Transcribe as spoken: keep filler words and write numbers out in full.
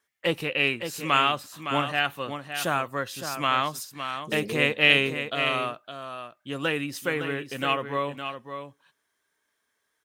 A K A Smiles, Smiles, one half of one half Shy versus Smiles, Smiles, A K A uh, uh, your lady's favorite, Inaudible, Bro.